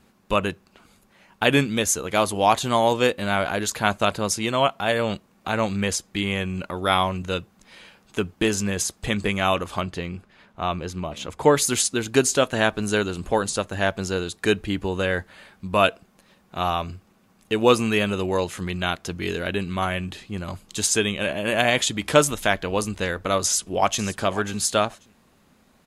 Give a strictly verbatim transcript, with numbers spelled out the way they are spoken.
but it, I didn't miss it. Like, I was watching all of it, and I, I just kind of thought to myself, you know what, I don't, I don't miss being around the, the business pimping out of hunting um, as much. Of course, there's, there's good stuff that happens there. There's important stuff that happens there. There's good people there, but um, it wasn't the end of the world for me not to be there. I didn't mind, you know, just sitting. And I actually, because of the fact I wasn't there, but I was watching the coverage and stuff.